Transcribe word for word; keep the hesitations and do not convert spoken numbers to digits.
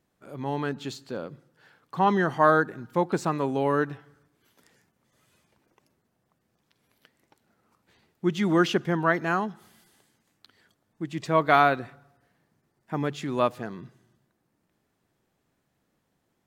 a moment just to calm your heart and focus on the Lord. Would you worship Him right now? Would you tell God how much you love Him?